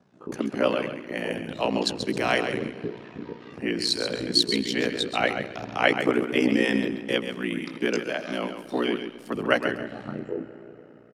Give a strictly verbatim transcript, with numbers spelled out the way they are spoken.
compelling and almost beguiling his uh, his speech is. I I could have amened every bit of that. Now, for the, for the record,